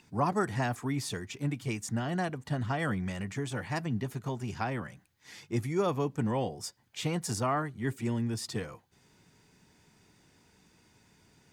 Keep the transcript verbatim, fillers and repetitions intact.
Robert Half research indicates nine out of ten hiring managers are having difficulty hiring. If you have open roles, chances are you're feeling this too.